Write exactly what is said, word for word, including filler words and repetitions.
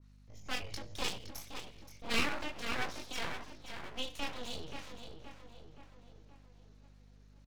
Sector gate. Now that you are here, we can leave.